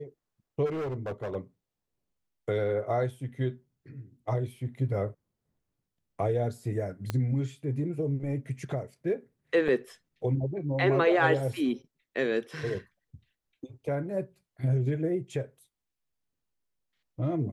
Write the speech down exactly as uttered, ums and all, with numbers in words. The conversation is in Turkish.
Soruyorum bakalım. Ee, I C Q, I C Q'da I R C, yani bizim mış dediğimiz o M küçük harfti. Evet. Onun adı normalde M I R C. I R C. Evet. Evet. İnternet Relay Chat. Tamam mı?